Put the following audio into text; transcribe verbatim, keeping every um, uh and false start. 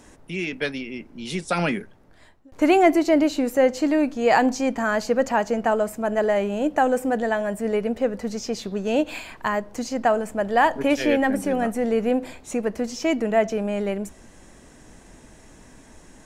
이 배디 이십삼 월 Tering aju chanti shusa chilu gi amji tha shiba chachin tawlos madla yin tawlos madla nganju lerim pheb thuji chi shugu yin a thuji tawlos madla theshi namsi nganju lerim shiba thuji che dunda jeme lerim